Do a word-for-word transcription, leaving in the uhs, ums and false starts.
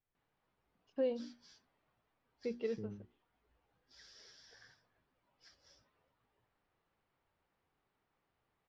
Sí, ¿qué quieres hacer? Sí.